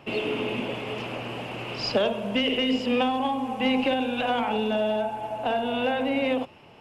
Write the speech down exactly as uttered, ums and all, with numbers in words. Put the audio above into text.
سبح اسم ربك الأعلى الذي